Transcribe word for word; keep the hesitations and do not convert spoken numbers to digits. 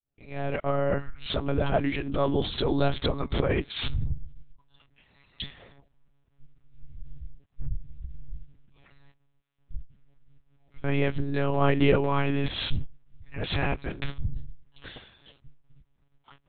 At are some of the hydrogen bubbles still left on the plates. I have no idea why this has happened.